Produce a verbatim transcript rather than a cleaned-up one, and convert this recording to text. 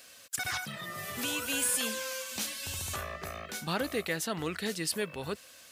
B B C. Bharat एक ऐसा मुल्क है जिसमें बहुत